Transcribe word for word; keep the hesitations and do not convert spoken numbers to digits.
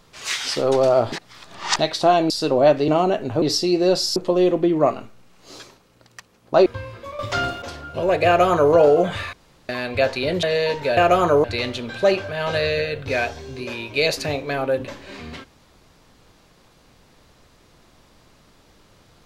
So uh, next time it'll have the on it, and hope you see this. Hopefully it'll be running. Like, well, I got on a roll and got the engine, got on a roll, the engine plate mounted, got the gas tank mounted.